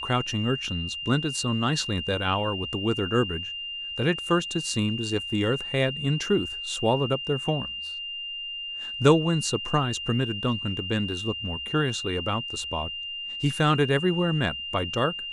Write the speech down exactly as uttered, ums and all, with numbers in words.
crouching urchins blended so nicely at that hour with the withered herbage that at first it seemed as if the earth had, in truth, swallowed up their forms. Though when surprise permitted Duncan to bend his look more curiously about the spot, he found it everywhere met by dark,